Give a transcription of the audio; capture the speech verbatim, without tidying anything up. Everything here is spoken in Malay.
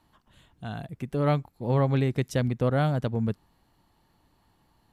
Uh, kita orang orang boleh kecam kita orang ataupun bet-